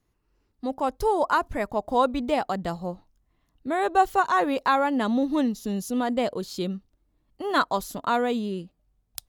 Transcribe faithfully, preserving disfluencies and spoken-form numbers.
Mokɔtoo aprɛ kɔkɔɔ bi dɛ ɔda hɔ. Merebɛfa awe ara na muhuu sunsuma dɛ ohyɛm. Na ɔso ara yie.